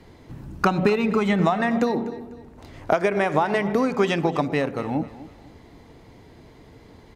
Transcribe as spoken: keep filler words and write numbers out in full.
comparing equation one and to, अगर मैं one and two equation को कंपेयर करूं